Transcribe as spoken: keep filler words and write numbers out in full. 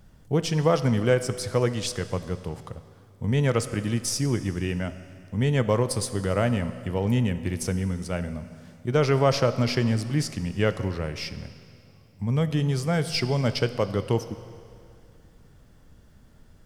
Очень важным является психологическая подготовка, умение распределить силы и время, умение бороться с выгоранием и волнением перед самим экзаменом, и даже ваши отношения с близкими и окружающими. Многие не знают, с чего начать подготовку.